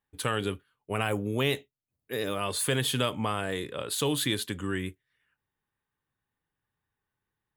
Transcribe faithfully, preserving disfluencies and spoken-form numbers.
in terms of when I went, you know, I was finishing up my uh, associate's degree.